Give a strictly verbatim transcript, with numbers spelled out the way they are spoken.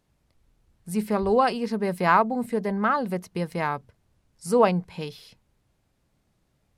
Sie verlor ihre Bewerbung für den Malwettbewerb. So ein Pech.